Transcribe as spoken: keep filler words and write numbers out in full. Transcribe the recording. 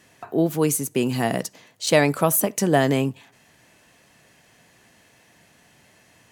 All voices being heard, sharing cross-sector learning